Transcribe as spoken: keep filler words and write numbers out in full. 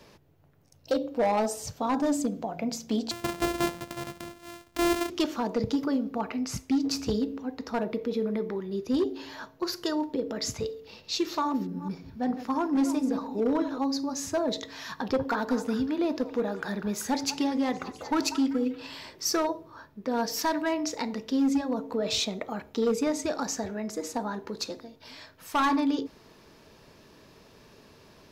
It was father's important speech. के father की कोई इम्पॉर्टेंट स्पीच थी, पोर्ट अथॉरिटी पे जो उन्होंने बोलनी थी, उसके वो पेपर्स थे. She found when found missing the whole house was searched. अब जब कागज नहीं मिले तो पूरा घर में सर्च किया गया, खोज की गई. So the servants and the Kezia were questioned. और केजिया से और सर्वेंट से सवाल पूछे गए. Finally